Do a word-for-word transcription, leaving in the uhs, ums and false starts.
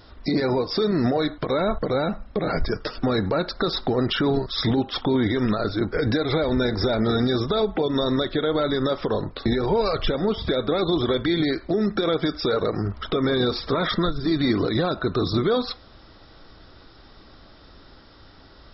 І яго сын мой пра-пра-прадзед. Мой бацька скончыў слуцкую гімназію. Дзяржаўны экзамен не здаў, бо накіравалі на фронт. Яго чамусьці адразу зрабілі унтэр-афіцэрам, што мяне страшна здзівіла. Як это, з вёскі?